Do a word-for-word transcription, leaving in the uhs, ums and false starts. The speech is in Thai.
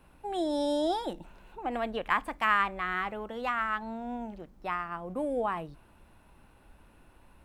มีมันวันหยุดราชการนะรู้หรือยังหยุดยาวด้วย